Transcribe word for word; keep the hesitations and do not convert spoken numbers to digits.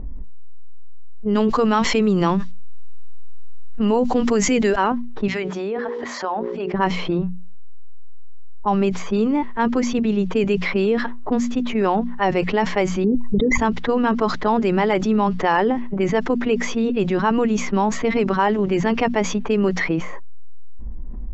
Nom commun féminin. Mot composé de a, qui veut dire sang, et graphie. En médecine, impossibilité d'écrire, constituant, avec l'aphasie, deux symptômes importants des maladies mentales, des apoplexies et du ramollissement cérébral ou des incapacités motrices.